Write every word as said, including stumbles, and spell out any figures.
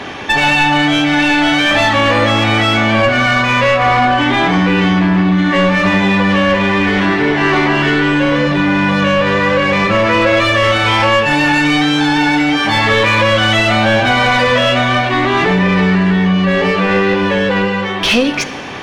Cake